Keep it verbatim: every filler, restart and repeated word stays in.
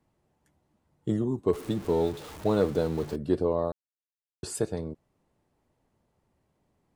A group of people, one of them with a guitar, sitting